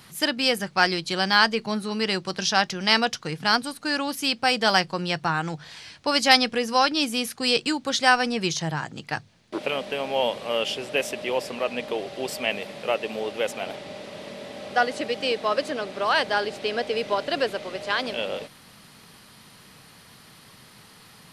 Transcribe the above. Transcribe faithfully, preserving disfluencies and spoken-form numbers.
Srbije, zahvaljujući Lenadi, konzumiraju potrošači u Nemačkoj, Francuskoj, Rusiji pa i dalekom Japanu. Povećanje proizvodnje iziskuje i upošljavanje više radnika. Trenutno imamo šezdeset osam radnika u smeni, radimo u dve smene. Da li će biti povećanog broja, da li ćete imati vi potrebe za povećanjem?